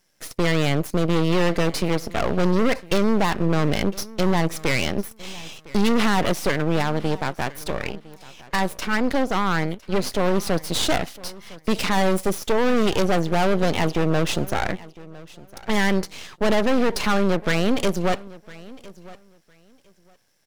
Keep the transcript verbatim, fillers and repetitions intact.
experience, maybe a year ago, two years ago, when you were in that moment, in that experience, you had a certain reality about that story. As time goes on, your story starts to shift because the story is as relevant as your emotions are. And whatever you're telling your brain is what